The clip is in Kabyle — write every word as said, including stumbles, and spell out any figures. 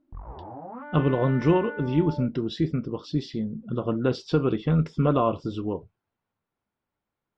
Abelɣenǧur d yiwet n tewsit n tbexsisin, lɣella-s d taberkant tmala ɣer tezweɣ.